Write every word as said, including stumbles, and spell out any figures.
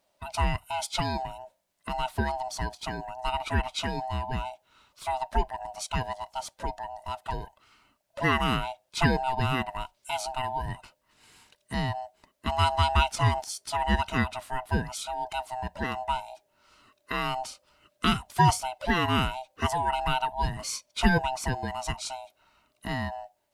Peter is charming, and they find themselves charming. They're going to try to charm their way through the problem and discover that this problem they've got, plan A, charm your way out of it, isn't going to work. Um, and then they may turn to another character for advice who will give them a plan B. And uh, firstly, plan A has already made it worse. Charming someone is actually um,